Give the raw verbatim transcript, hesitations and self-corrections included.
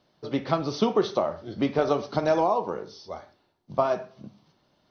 becomes a superstar because of Canelo Alvarez. Right. But